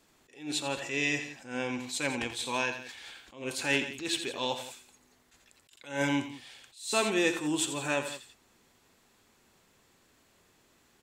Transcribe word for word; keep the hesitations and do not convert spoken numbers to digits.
inside here, um, same on the other side. I'm going to take this bit off. Um, some vehicles will have